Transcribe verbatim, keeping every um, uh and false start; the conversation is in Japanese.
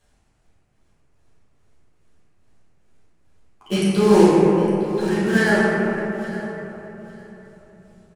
えっと、どれくらいだろう。